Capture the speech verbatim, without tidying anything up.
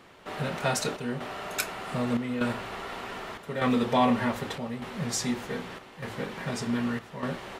and it passed it through. Uh, let me uh, go down to the bottom half of twenty and see if it if it has a memory for it.